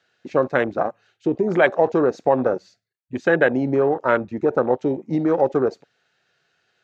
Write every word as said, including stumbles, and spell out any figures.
times are. So things like autoresponders. You send an email and you get an auto email autoresponder.